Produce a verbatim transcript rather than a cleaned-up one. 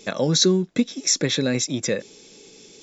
are also picky specialised eaters.